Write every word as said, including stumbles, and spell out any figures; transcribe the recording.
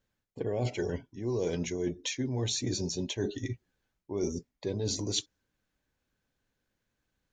Thereafter, Ula enjoyed two more seasons in Turkey with Denizlispor.